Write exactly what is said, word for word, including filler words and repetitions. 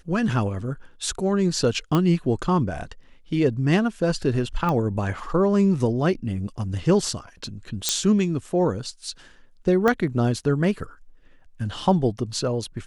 When, however, scorning such unequal combat, he had manifested his power by hurling the lightning on the hillsides and consuming the forests, they recognized their Maker and humbled themselves before